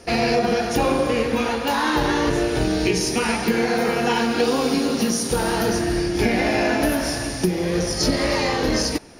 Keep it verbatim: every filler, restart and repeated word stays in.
Ever told me what lies? It's my girl, I know you despise. Careless, this jealous.